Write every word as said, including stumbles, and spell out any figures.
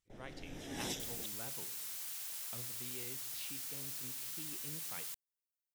writing at all levels. Over the years, she's gained some key insights